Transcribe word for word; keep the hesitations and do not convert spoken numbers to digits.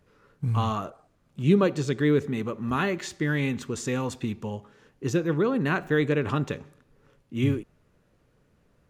Mm-hmm. Uh, you might disagree with me, but my experience with salespeople is that they're really not very good at hunting. You,